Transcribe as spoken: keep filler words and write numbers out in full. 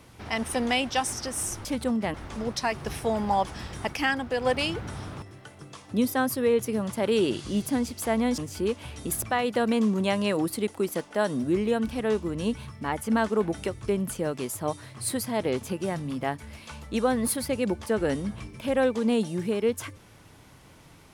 And for me, justice 실종당 will take the form of accountability. 뉴사우스웨일즈 경찰이 이천십사 년 당시 이 스파이더맨 문양의 옷을 입고 있었던 윌리엄 테럴 군이 마지막으로 목격된 지역에서 수사를 재개합니다. 이번 수색의 목적은 테럴 군의 유해를 찾